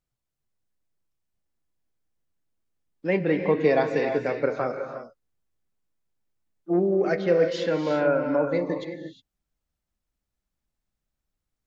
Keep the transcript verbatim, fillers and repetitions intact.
Lembrei qual que era a série que eu tava pra falar. O, aquela que chama noventa dias.